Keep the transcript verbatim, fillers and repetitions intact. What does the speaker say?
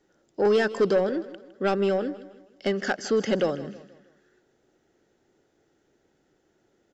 Oyakodon, ramyeon, and katsu tendon.